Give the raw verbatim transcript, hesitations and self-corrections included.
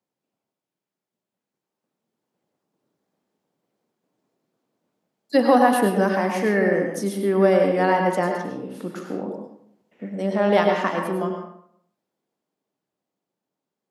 最后他选择还是继续为原来的家庭付出，因为他有两个孩子吗？